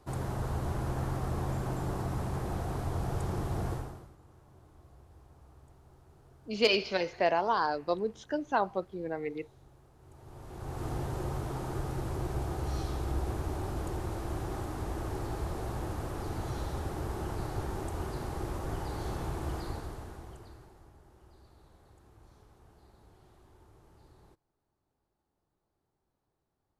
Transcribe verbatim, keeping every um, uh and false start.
Gente, mas espera lá, vamos descansar um pouquinho na militância.